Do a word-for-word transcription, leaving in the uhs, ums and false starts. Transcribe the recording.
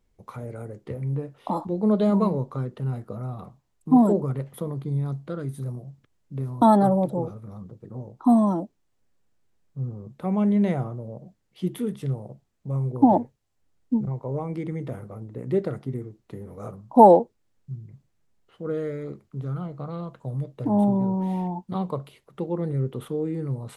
変えられて、んで、あ、僕の電話番うん、号は変えてないから、向はい。こうがれその気になったらいつでも電話かあ、かってくるなるほど。はずなんだけど、はい。うん、たまにね、あの、非通知の番号ほで、う。うん、なんかワン切りみたいな感じで、出たら切れるっていうのがある。ほうん、それじゃないかなとか思ったう。りもするけど、あなんか聞くところによると、そういうのは